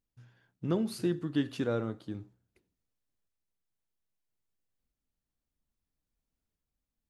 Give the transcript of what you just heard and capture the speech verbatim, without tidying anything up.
Não sei por que que tiraram aquilo.